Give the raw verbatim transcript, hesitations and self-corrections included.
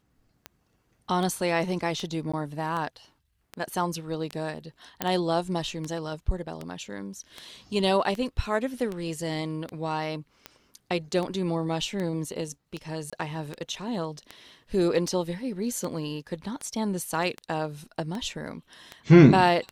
Honestly, I think I should do more of that. That sounds really good. And I love mushrooms. I love portobello mushrooms. You know, I think part of the reason why I don't do more mushrooms is because I have a child who, until very recently, could not stand the sight of a mushroom. Hmm. But